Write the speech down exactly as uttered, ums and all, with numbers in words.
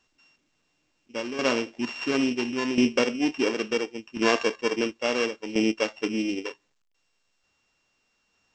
Da allora le incursioni degli uomini barbuti avrebbero continuato a tormentare la comunità femminile.